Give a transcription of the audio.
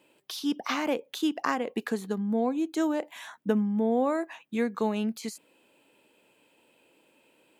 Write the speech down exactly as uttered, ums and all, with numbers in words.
Keep at it, keep at it, because the more you do it, the more you're going to